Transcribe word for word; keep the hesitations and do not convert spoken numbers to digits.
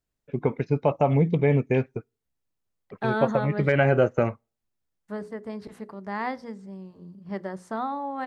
Porque eu preciso passar muito bem no texto. Eu preciso passar Aham, muito mas bem na redação. você tem dificuldades em redação